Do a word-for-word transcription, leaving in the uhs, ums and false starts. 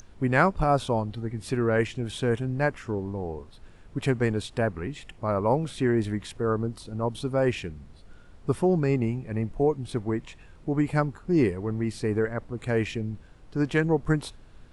We now pass on to the consideration of certain natural laws, which have been established by a long series of experiments and observations, the full meaning and importance of which will become clear when we see their application to the general principles